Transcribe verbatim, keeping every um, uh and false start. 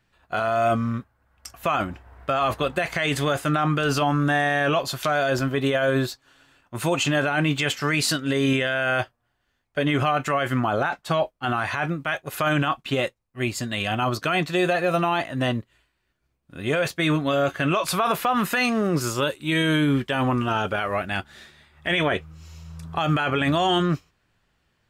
um, phone. But I've got decades worth of numbers on there, lots of photos and videos. Unfortunately, I only just recently uh, put a new hard drive in my laptop, and I hadn't backed the phone up yet recently. And I was going to do that the other night, and then the U S B wouldn't work, and lots of other fun things that you don't want to know about right now. Anyway, I'm babbling on.